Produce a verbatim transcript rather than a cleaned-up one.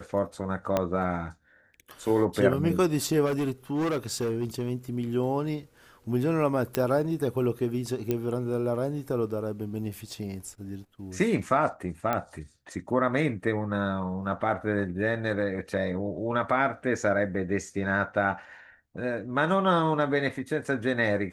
forza una cosa solo Sì, un per amico me. diceva addirittura che se vince venti milioni, un milione lo mette a rendita e quello che vince, che prende dalla rendita lo darebbe in beneficenza addirittura. Sì, infatti, infatti, sicuramente una, una parte del genere, cioè u- una parte sarebbe destinata, eh, ma non a una beneficenza generica